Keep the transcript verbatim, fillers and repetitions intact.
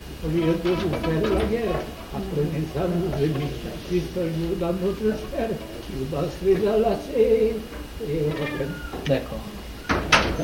Olha, eu não quero a guerra. Aprovechamos de mim, Cristo ajuda notre frère, il va se la lasser. D'accord.